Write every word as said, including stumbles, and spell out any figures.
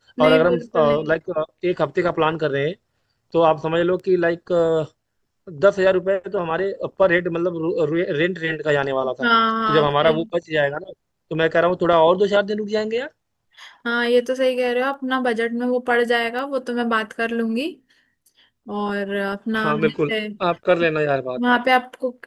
और नहीं अगर हम बिल्कुल नहीं। लाइक एक हफ्ते का प्लान कर रहे हैं, तो आप समझ लो कि लाइक दस हजार रुपये तो हमारे पर हेड मतलब रेंट रेंट का जाने वाला था। हाँ तो जब हाँ हमारा वो सही। बच जाएगा ना, तो मैं कह रहा हूँ थोड़ा और दो चार दिन रुक जाएंगे यार। हाँ ये तो सही कह रहे हो, अपना बजट में वो पड़ जाएगा, वो तो मैं बात कर लूंगी। और अपना हाँ बिल्कुल, जैसे आप कर लेना यार बात। वहां पे आपको